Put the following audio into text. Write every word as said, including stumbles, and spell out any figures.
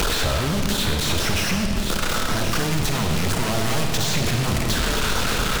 So, said Sir Tristram, and pray tell me if I like to see tonight.